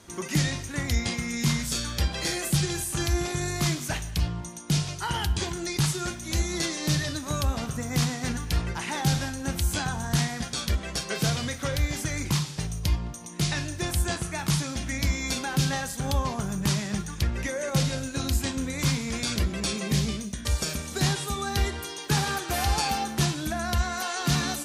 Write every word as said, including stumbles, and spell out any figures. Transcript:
Forget it, please. It's these things I don't need to get involved in. I haven't the time. It's driving me crazy. And this has got to be my last warning. Girl, you're losing me. There's a way that I love and last.